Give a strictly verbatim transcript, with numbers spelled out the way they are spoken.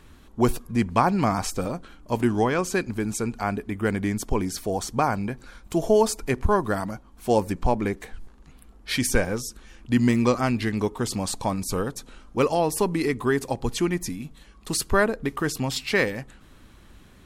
with the bandmaster of the Royal Saint Vincent and the Grenadines Police Force Band to host a program for the public. She says the Mingle and Jingle Christmas concert will also be a great opportunity to spread the Christmas cheer